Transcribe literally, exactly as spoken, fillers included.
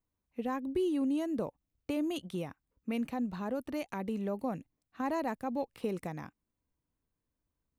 Rugby union ᱫᱚ ᱴᱮᱢᱮᱡ ᱜᱮᱭᱟ, ᱢᱮᱱᱠᱷᱟᱱ ᱵᱷᱟᱨᱚᱛ ᱨᱮ ᱟᱹᱰᱤ ᱞᱚᱜᱚᱱ ᱦᱟᱨᱟ ᱨᱟᱠᱟᱵᱚᱜ ᱠᱷᱮᱞ ᱠᱟᱱᱟ ᱾